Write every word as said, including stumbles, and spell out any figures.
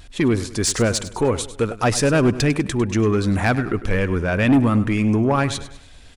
She was distressed, of course, but I said I would take it to a jeweler's and have it repaired without anyone being the wiser.